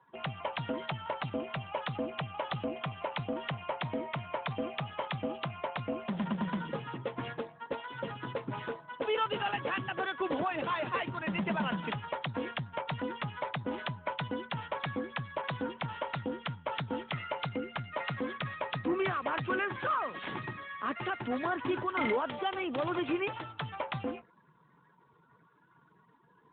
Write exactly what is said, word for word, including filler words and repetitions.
বিরোধী দলের ঝান্ডা ধরে খুব হই হাই হাই করে নিচে বেড়াচ্ছে। তুমি আবার চলে এসছো? আচ্ছা তোমার কি কোনো লজ্জা নেই বলো দেখিনি?